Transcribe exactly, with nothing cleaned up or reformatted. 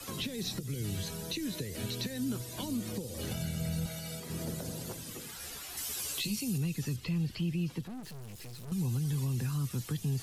Chase the Blues, Tuesday at ten on four. Chasing the makers of Thames T V's The Blues Tonight is one woman who, on behalf of Britain's